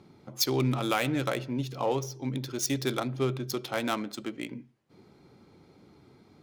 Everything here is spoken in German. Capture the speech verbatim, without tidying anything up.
Aktionen alleine reichen nicht aus, um interessierte Landwirte zur Teilnahme zu bewegen.